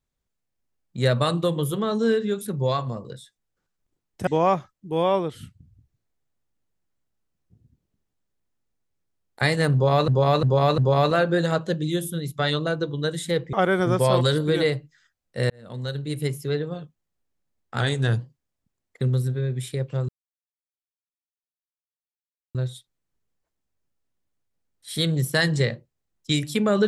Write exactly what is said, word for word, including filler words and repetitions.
Yaban domuzu mu alır yoksa boğa mı alır? Boğa. Boğa alır. Aynen boğalar, boğalar, boğalar, boğalar böyle, hatta biliyorsun İspanyollar da bunları şey yapıyor. Arenada Boğaları savaştırıyor. böyle e, onların bir festivali var. Aynen. Kırmızı böyle bir şey yaparlar. Şimdi sence tilki mi alır